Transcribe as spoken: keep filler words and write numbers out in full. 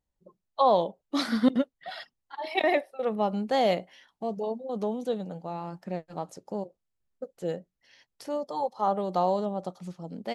어. 아이맥스로 봤는데 어 너무, 너무 재밌는 거야. 그래 가지고 그치. 투도 바로 나오자마자 가서 봤는데